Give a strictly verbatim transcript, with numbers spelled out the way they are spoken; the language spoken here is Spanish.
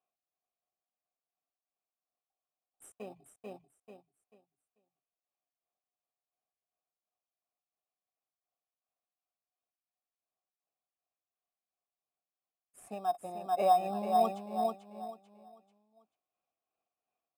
Sí, sí, sí, sí, sí. Sí, Martín, eh, hay mucho, mucho, mucho, mucho.